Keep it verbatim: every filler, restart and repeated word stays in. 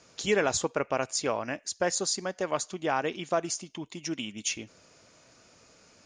Chi era la sua preparazione, spesso si metteva a studiare i vari istituti giuridici.